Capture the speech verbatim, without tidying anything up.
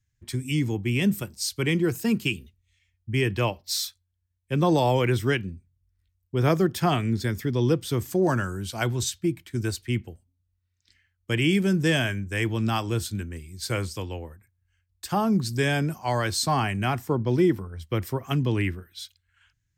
to evil, be infants, but in your thinking, be adults. In the law it is written, with other tongues and through the lips of foreigners I will speak to this people. But even then they will not listen to me, says the Lord. Tongues then are a sign not for believers, but for unbelievers.